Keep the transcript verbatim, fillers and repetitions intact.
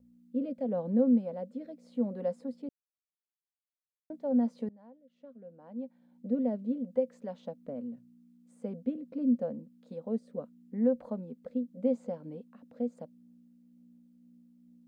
Il est alors nommé à la direction de la Société internationale Charlemagne de la ville d'Aix-la-Chapelle. C'est Bill Clinton qui reçoit le premier prix décerné après sa